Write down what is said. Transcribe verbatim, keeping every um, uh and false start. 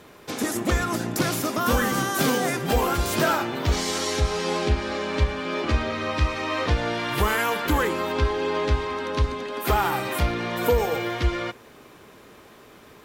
His will to survive. Three, two, one, stop. Round three. Five, four.